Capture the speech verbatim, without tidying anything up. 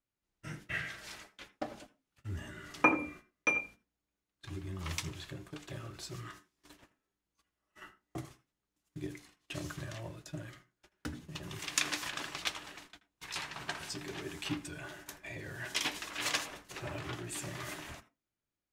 And then to begin with, I'm just going to put down some, you get junk mail all the time. And that's a good way to keep the hair out of everything.